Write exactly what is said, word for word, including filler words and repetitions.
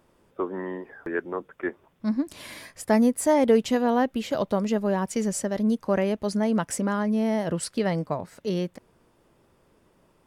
pracovní jednotky. Uhum. Stanice Deutsche Welle píše o tom, že vojáci ze Severní Koreje poznají maximálně ruský venkov. I